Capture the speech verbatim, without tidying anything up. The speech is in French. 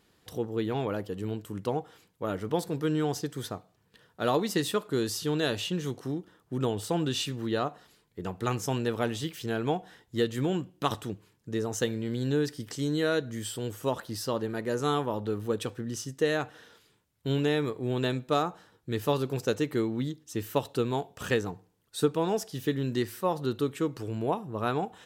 trop bruyant, voilà, qu'il y a du monde tout le temps. Voilà, je pense qu'on peut nuancer tout ça. Alors oui, c'est sûr que si on est à Shinjuku ou dans le centre de Shibuya, et dans plein de centres névralgiques finalement, il y a du monde partout. Des enseignes lumineuses qui clignotent, du son fort qui sort des magasins, voire de voitures publicitaires. On aime ou on n'aime pas, mais force de constater que oui, c'est fortement présent. Cependant, ce qui fait l'une des forces de Tokyo pour moi, vraiment,